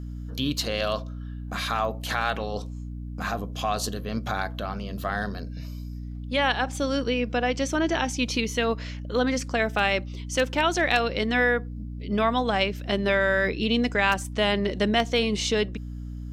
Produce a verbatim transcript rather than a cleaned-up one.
detail how cattle have a positive impact on the environment. Yeah, absolutely. But I just wanted to ask you too. So let me just clarify. So if cows are out in their normal life and they're eating the grass, then the methane should be